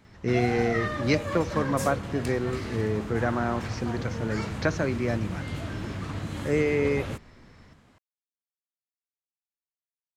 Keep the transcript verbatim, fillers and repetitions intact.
Eh, y esto forma parte del eh, programa oficial de trazabilidad, trazabilidad animal. Eh,